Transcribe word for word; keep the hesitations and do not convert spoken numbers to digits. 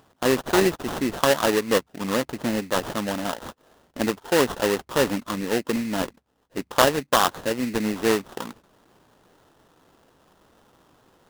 I was curious to see how I would look when represented by someone else, and of course I was present on the opening night, a private box having been reserved for me.